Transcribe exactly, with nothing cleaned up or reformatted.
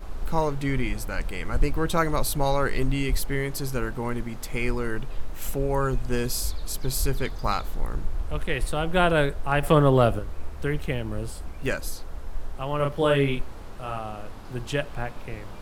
Call of Duty is that game. I think we're talking about smaller indie experiences that are going to be tailored for this specific platform. Okay, so I've got an iPhone eleven, three cameras. Yes. I want to play uh, the Jetpack game.